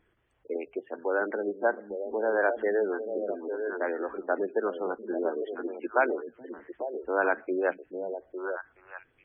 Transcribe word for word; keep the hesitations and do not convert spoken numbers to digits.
eh, que se puedan realizar fuera de la sede del hospital. O sea, que lógicamente no son actividades principales. Toda la actividad